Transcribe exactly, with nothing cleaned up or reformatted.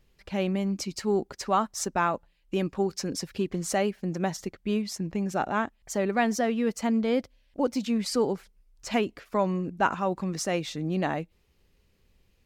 came in to talk to us about the importance of keeping safe and domestic abuse and things like that. So Lorenzo, you attended. What did you sort of take from that whole conversation, you know?